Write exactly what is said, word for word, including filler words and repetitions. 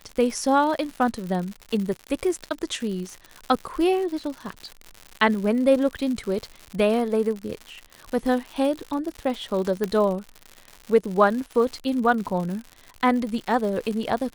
they saw in front of them, in the thickest of the trees, a queer little hut, and when they looked into it, there lay the witch, with her head on the threshold of the door, with one foot in one corner, and the other in the other